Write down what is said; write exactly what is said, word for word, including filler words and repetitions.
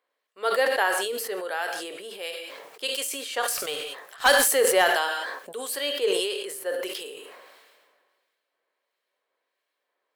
مگر تعظیم سے مراد یہ بھی ہے کہ کسی شخص میں حد سے زیادہ دوسرے کے لیے عزت دکھے۔